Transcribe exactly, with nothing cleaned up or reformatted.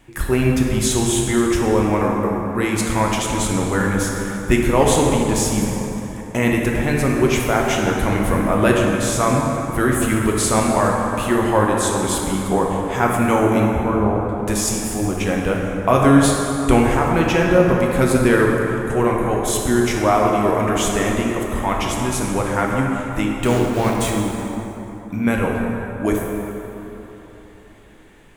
claim to be so spiritual and want to raise consciousness and awareness, they could also be deceiving. And it depends on which faction they're coming from. Allegedly, some, very few, but some are pure-hearted, so to speak, or have no internal deceitful agenda. Others don't have an agenda, but because of their quote-unquote spirituality or understanding of consciousness and what have you, they don't want to meddle with